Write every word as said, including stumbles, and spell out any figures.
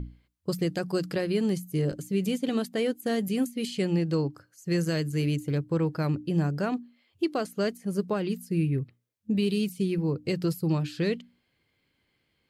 После такой откровенности свидетелем остается один священный долг – связать заявителя по рукам и ногам и послать за полицию. Берите его, это сумасшедший.